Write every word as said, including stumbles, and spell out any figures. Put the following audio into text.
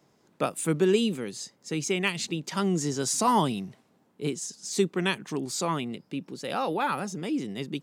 but for believers. So he's saying actually tongues is a sign. It's a supernatural sign that people say, oh, wow, that's amazing. There's been